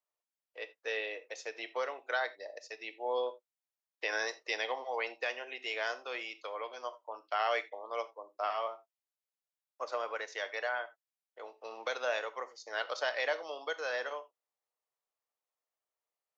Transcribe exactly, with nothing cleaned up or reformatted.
Este, ese tipo era un crack ya, ese tipo tiene, tiene como veinte años litigando y todo lo que nos contaba y cómo nos los contaba, o sea, me parecía que era un, un verdadero profesional, o sea, era como un verdadero